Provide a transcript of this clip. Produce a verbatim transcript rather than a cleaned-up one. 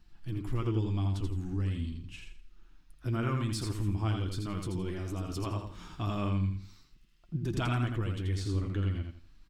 an incredible amount of range. And I don't mean sort of from high low to notes, although he has that as well. Um, the dynamic range, I guess, is what I'm going at.